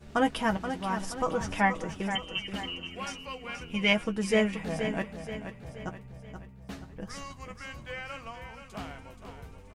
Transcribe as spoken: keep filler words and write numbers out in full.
Unaccounted, a spotless character, he was, he therefore deserted her.